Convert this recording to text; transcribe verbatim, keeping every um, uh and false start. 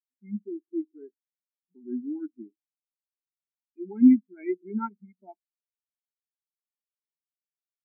keep in secret will reward you. And when you pray, do not heap up